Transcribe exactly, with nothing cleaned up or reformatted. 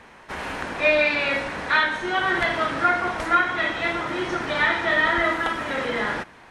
Eh, acciones de control popular que aquí hemos dicho que hay que darle una prioridad.